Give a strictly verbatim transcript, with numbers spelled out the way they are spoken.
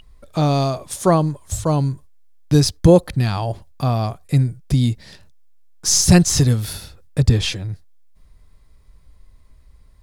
uh, from from this book now uh, in the sensitive edition.